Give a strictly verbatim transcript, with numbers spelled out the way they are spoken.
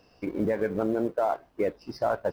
India गठबंधन का की अच्छी साख